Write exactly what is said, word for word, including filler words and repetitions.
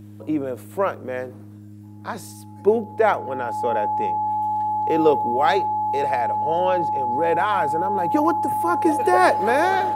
Even front, man, I spooked out when I saw that thing. It looked white, it had horns and red eyes, and I'm like, yo, what the fuck is that, man?